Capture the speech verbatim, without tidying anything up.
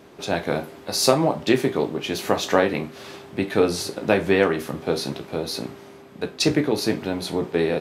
attacker are somewhat difficult, which is frustrating because they vary from person to person. The typical symptoms would be a